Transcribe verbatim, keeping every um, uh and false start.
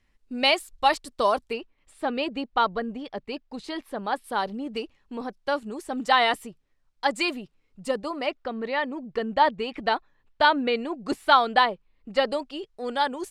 ਮੈਂ ਸਪੱਸ਼ਟ ਤੌਰ 'ਤੇ ਸਮੇਂ ਦੀ ਪਾਬੰਦੀ ਅਤੇ ਕੁਸ਼ਲ ਸਮਾਂ ਸਾਰਣੀ ਦੇ ਮਹੱਤਵ ਨੂੰ ਸਮਝਾਇਆ ਸੀ। ਅਜੇ ਵੀ ਜਦੋਂ ਮੈਂ ਕਮਰਿਆਂ ਨੂੰ ਗੰਦਾ ਦੇਖਦਾ ਤਾਂ ਮੈਨੂੰ ਗੁੱਸਾ ਆਉਂਦਾ ਹੈ ਜਦੋਂ ਕੀ ਉਨ੍ਹਾਂ ਨੂੰ